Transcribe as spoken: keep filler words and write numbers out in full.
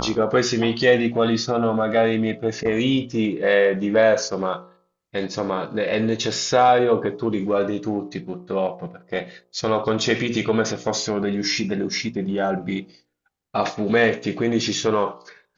musica. Poi se mi chiedi quali sono magari i miei preferiti è diverso, ma eh, insomma ne- è necessario che tu li guardi tutti purtroppo, perché sono concepiti come se fossero degli usci- delle uscite di albi a fumetti, quindi ci sono